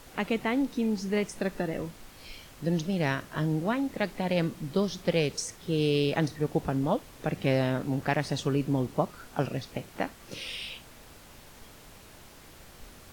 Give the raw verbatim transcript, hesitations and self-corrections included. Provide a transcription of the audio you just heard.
Aquest any quins drets tractareu? Doncs mira, enguany tractarem dos drets que ens preocupen molt perquè encara s'ha assolit molt poc al respecte.